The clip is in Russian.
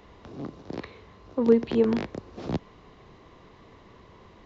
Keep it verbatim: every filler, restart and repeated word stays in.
выпьем